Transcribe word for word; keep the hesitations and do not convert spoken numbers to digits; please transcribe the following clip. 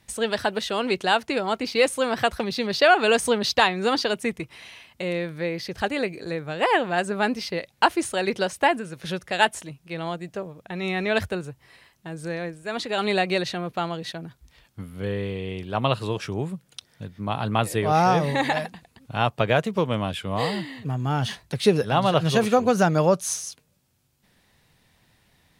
עשרים ואחת בשעון, והתלהבתי, ואמרתי שיהיה עשרים ואחת חמישים ושבע ולא עשרים ושתיים, זה מה שרציתי. וכשהתחלתי לברר, ואז הבנתי שאף ישראלית לא עשתה את זה, זה פשוט קרץ לי. כאילו, אמרתי, טוב, אני, אני הולכת על זה. אז זה מה שגרם לי להגיע לשם בפעם הראשונה. ולמה לחזור שוב? על מה זה יושב? אה, פגעתי פה במשהו, אה? ממש. תקשיב, אני חושב שקודם כל זה המרוץ...